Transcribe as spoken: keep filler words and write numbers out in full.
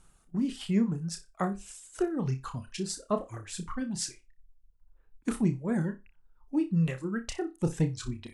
We humans are thoroughly conscious of our supremacy. If we weren't, we'd never attempt the things we do.